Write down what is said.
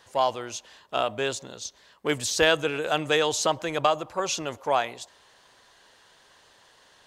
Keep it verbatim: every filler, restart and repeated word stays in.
Father's uh, business. We've said that it unveils something about the person of Christ.